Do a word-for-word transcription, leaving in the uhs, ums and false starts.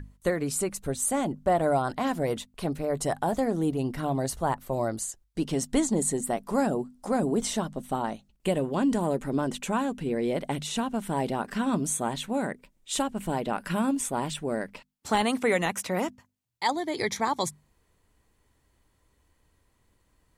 thirty-six percent better on average compared to other leading commerce platforms. Because businesses that grow, grow with Shopify. Get a one dollar per month trial period at shopify.com slash work. Shopify.com slash work. Planning for your next trip? Elevate your travel